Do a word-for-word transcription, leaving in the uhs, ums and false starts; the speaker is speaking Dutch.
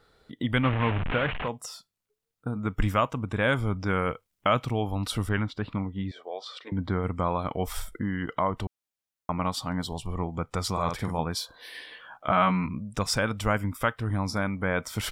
Ik ben ervan overtuigd dat de private bedrijven de uitrol van surveillance technologie, zoals slimme deurbellen of uw autocamera's hangen, zoals bijvoorbeeld bij Tesla het geval is, um, dat zij de driving factor gaan zijn bij het verspreiden